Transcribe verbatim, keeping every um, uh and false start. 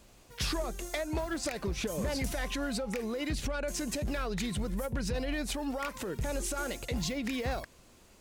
Truck and motorcycle shows. Manufacturers of the latest products and technologies with representatives from Rockford, Panasonic, and J V L.